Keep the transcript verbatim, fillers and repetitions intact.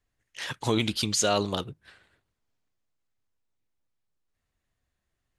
Oyunu kimse almadı.